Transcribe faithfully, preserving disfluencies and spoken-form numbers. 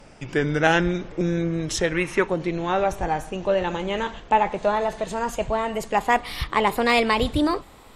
Y tendrán un servicio continuado hasta las cinco de la mañana para que todas las personas se puedan desplazar a la zona del Marítimo.